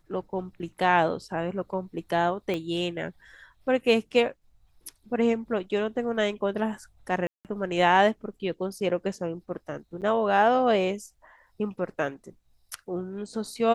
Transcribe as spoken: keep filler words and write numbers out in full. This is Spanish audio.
lo complicado, ¿sabes? Lo complicado te llena. Porque es que, por ejemplo, yo no tengo nada en contra de las carreras de humanidades porque yo considero que son importantes. Un abogado es importante. Un sociólogo